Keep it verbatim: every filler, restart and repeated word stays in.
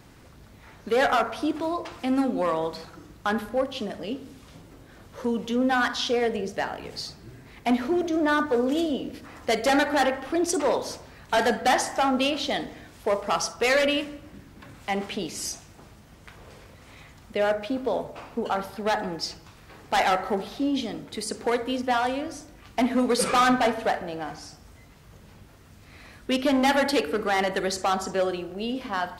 There are people in the world, unfortunately, who do not share these values and who do not believe that democratic principles are the best foundation for prosperity and peace. There are people who are threatened by our cohesion to support these values and who respond by threatening us. We can never take for granted the responsibility we have